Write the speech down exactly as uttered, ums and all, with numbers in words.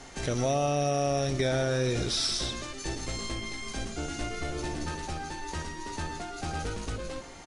Come on, guys.